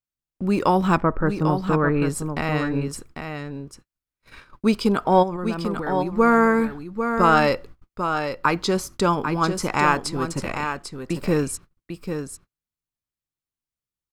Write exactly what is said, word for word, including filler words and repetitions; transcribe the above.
we all have our personal we stories, personal and, stories and we can all remember we can where, all we were, where we were, but but I just don't I want just to add to it today, to add to it because today. because